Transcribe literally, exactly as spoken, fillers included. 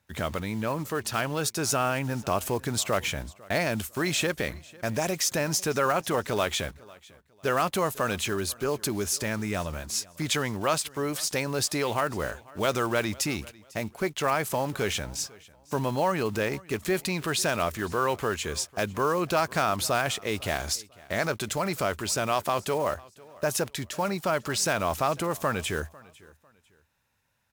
Company known for timeless design and thoughtful construction and free shipping, and that extends to their outdoor collection. Their outdoor furniture is built to withstand the elements, featuring rust-proof stainless steel hardware, weather-ready teak, and quick-dry foam cushions. For Memorial Day, get fifteen percent off your Burrow purchase at burrow dot com slash acast and up to twenty-five percent off outdoor. That's up to twenty-five percent off outdoor furniture